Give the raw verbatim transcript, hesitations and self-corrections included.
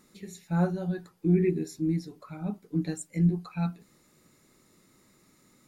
faserig-öliges Mesokarp und das Endokarp